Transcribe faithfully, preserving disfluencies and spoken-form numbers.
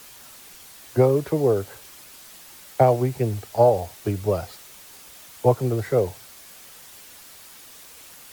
go to work, how we can all be blessed. Welcome to the show.